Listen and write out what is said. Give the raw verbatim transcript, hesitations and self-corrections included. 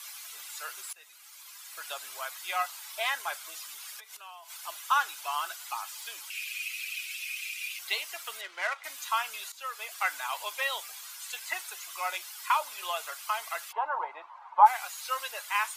in certain cities. For W Y P R and my pollution Spicknall, I'm Anirban Basu. Data from the American Time Use Survey are now available. Statistics regarding how we utilize our time are generated via a survey that asks